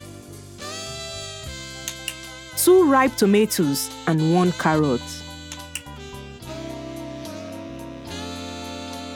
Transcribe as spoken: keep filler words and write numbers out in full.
two ripe tomatoes and one carrot.